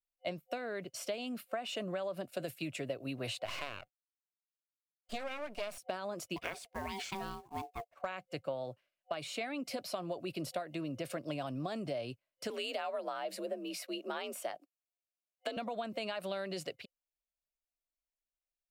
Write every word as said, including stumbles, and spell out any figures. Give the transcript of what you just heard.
And third, staying fresh and relevant for the future that we wish to have. Here, our guests balance the aspirational with the practical by sharing tips on what we can start doing differently on Monday to lead our lives with a me-sweet mindset. The number one thing I've learned is that people